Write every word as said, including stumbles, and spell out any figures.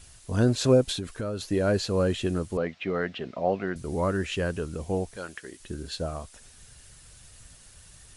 Landslips have caused the isolation of Lake George and altered the watershed of the whole country to the south.